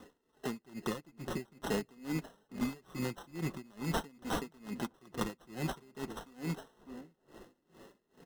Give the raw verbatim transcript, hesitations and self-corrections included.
von den dortigen Kirchenzeitungen. Wir finanzieren gemeinsam die sogenannte Kooperationsredaktion.